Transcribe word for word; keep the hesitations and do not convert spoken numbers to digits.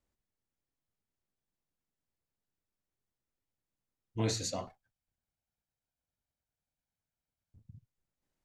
Oui, c'est ça.